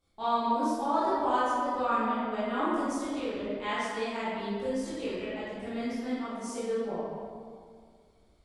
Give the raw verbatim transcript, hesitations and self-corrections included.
Almost all the parts of the government were now constituted as they had been constituted at the commencement of the Civil War.